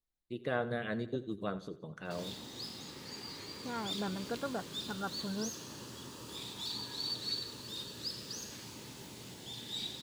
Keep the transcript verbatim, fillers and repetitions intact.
ที่ก้าวหน้าอันนี้ก็คือความสุขของเขาใช่แต่มันก็ต้องแบบสำหรับคนรุ่น